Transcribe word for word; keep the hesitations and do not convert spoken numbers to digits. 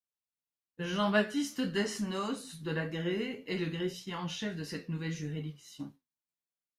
Jean-Baptiste Desnos de La Grée est le greffier en chef de cette nouvelle juridiction.